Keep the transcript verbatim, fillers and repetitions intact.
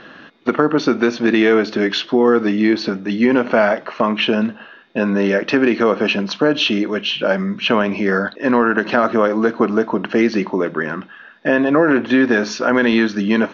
The purpose of this video is to explore the use of the UniFact function in the activity coefficient spreadsheet, which I'm showing here, in order to calculate liquid-liquid phase equilibrium. And in order to do this, I'm going to use the UniFact